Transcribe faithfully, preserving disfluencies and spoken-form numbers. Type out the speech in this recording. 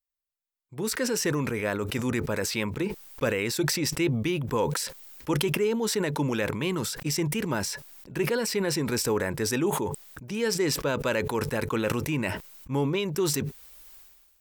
¿Buscas hacer un regalo que dure para siempre? Para eso existe Big Box, porque creemos en acumular menos y sentir más. Regala cenas en restaurantes de lujo, días de spa para cortar con la rutina, momentos de